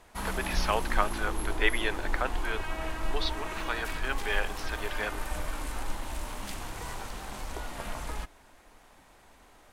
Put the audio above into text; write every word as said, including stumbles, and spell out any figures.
Damit die Soundkarte unter Debian erkannt wird, muss unfreie Firmware installiert werden.